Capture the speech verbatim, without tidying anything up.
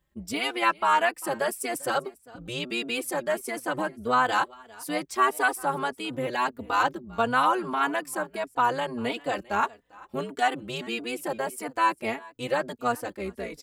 जे व्यापारक सदस्यसभ बीबीबी सदस्यसभक द्वारा स्वेच्छासँ सहमति भेलाक बाद बनाओल मानकसभकेँ पालन नहि करताह, हुनकर बीबीबी सदस्यताकेँ ई रद्द कऽ सकैत अछि।